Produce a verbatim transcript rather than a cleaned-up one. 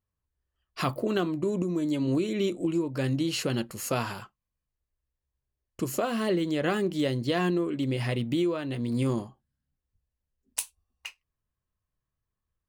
Hakuna mdudu mwenye mwili uliogandishwa na tufaha. Tufaha lenye rangi ya njano limeharibiwa na minyoo.